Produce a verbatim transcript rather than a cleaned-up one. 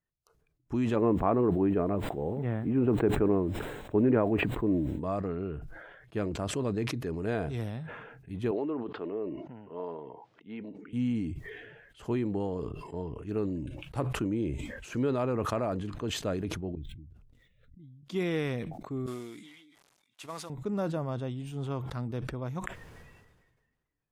부의장은 반응을 보이지 않았고 예. 이준석 대표는 본인이 하고 싶은 말을 그냥 다 쏟아냈기 때문에 예. 이제 오늘부터는 음. 어, 이, 이 소위 뭐 어, 이런 다툼이 수면 아래로 가라앉을 것이다 이렇게 보고 있습니다. 이게 그 지방선거 끝나자마자 이준석 당대표가 혁